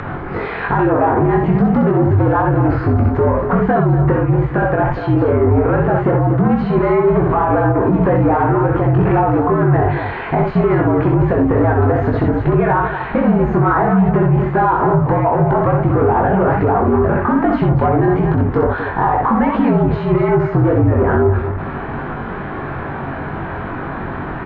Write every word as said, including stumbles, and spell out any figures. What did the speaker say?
Allora, innanzitutto devo svelarvelo subito, questa è un'intervista tra cileni, in realtà siamo due cileni che parlano italiano, perché anche Claudio come me è cileno, ma anche lui sa l'italiano, adesso ce lo spiegherà, e quindi insomma è un'intervista un po', un po' particolare. Allora Claudio, raccontaci un po' innanzitutto, eh, com'è che un cileno studia l'italiano?